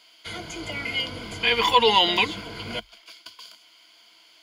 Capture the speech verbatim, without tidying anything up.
Gaat hij daarmee? Even gordel onder.